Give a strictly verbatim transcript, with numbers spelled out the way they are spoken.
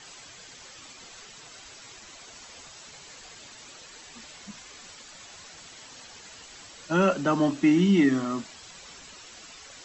Euh, dans mon pays, euh,